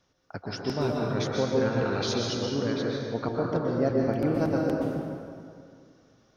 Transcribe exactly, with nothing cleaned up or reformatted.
Acostuma a correspondre amb relacions madures o que porten un llarg període d'adult.